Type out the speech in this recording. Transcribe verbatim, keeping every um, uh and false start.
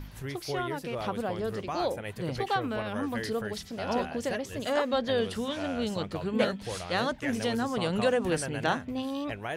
속 시원하게 답을 알려드리고 네. 소감을 한번 들어보고 싶은데요. 어, 제가 고생을 했으니까. 네, 맞아요. 좋은 생각인 것 같아요. 그러면 네. 양어택 디자인 한번 연결해 보겠습니다. 네.